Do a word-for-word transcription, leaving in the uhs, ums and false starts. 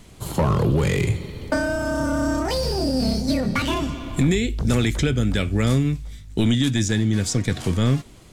Far away. Né dans les clubs underground au milieu des années mille neuf cent quatre-vingts,